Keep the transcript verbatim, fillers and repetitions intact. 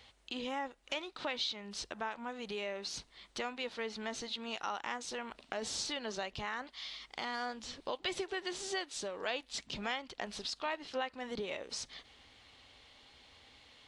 you have any questions about my videos, don't be afraid to message me. I'll answer them as soon as I can. And, well, basically this is it. So rate, comment, and subscribe if you like my videos.